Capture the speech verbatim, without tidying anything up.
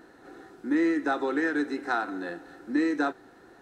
né da volere di carne, né da